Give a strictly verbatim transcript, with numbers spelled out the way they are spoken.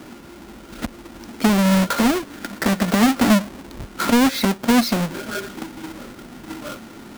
Ты когда-то хороший кушал.